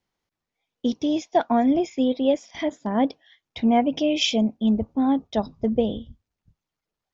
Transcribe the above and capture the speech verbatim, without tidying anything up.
It is the only serious hazard to navigation in the part of the bay.